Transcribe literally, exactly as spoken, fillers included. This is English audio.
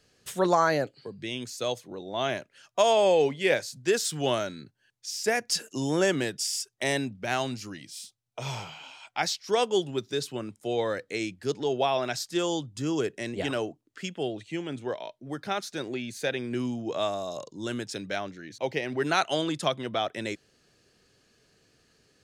Reliant. For being self-reliant. Oh, yes, this one. Set limits and boundaries. Oh, I struggled with this one for a good little while, and I still do it. And, yeah. you know, people, humans, we're, we're constantly setting new uh, limits and boundaries. Okay, and we're not only talking about in a